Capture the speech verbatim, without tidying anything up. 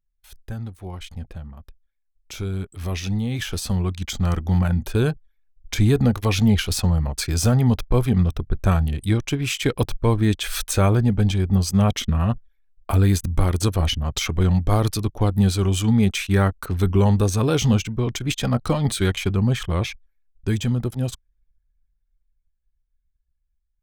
w ten właśnie temat. Czy ważniejsze są logiczne argumenty, czy jednak ważniejsze są emocje? Zanim odpowiem na to pytanie, i oczywiście odpowiedź wcale nie będzie jednoznaczna, ale jest bardzo ważna. Trzeba ją bardzo dokładnie zrozumieć, jak wygląda zależność, bo oczywiście na końcu, jak się domyślasz, dojdziemy do wniosku,